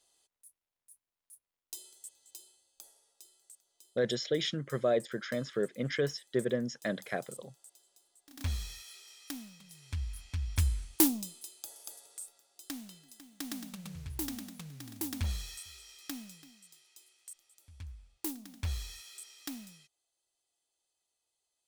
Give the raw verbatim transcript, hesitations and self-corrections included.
Legislation provides for transfer of interest, dividends, and capital.